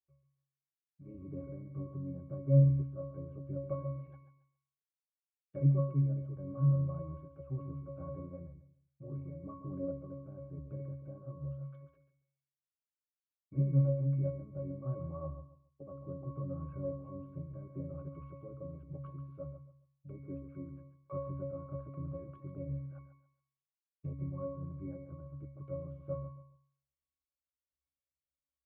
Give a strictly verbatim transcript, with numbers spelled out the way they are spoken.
Viihde, rentoutuminen tai jännitys saattaisi sopia paremmin. Ja rikoskirjallisuuden maailmanlaajuisesta suosiosta päätellen murhien makuun eivät ole päässeet pelkästään anglosaksiksi. Miljoonat lukijat ympäri maailmaa ovat kuin kotonaan Sherlock Holmesin täyteen ahditussa poikamiesboksissa Baker Street kaksisataakaksikymmentäyksi D-ssä. Neiti Martinin viettävässä pikkutalossa